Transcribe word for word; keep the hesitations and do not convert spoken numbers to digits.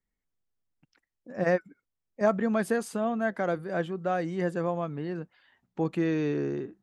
É, é abrir uma exceção, né, cara? Ajudar aí, reservar uma mesa, porque